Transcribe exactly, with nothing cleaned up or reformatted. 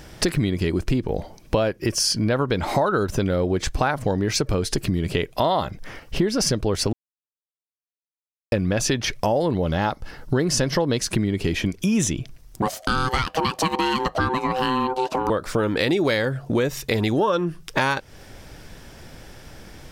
to communicate with people. But it's never been harder to know which platform you're supposed to communicate on. Here's a simpler solution. And message all in one app, RingCentral makes communication easy. With all that connectivity in the palm of your hand, you can work from anywhere with anyone at